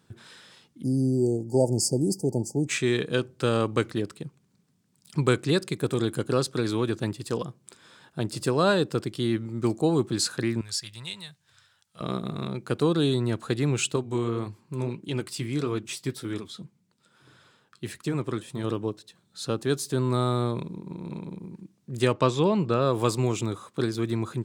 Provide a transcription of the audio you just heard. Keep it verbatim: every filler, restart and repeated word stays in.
И главный солист в этом случае – это Б-клетки. Б-клетки, которые как раз производят антитела. Антитела – это такие белковые полисахаридные соединения, которые необходимы, чтобы ну, инактивировать частицу вируса, эффективно против нее работать. Соответственно, диапазон да, возможных производимых антител